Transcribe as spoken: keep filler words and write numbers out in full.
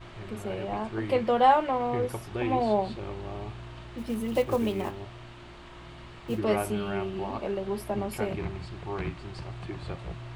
que se vea, porque el dorado no es como difícil de combinar. Y pues si él le gusta, no sé,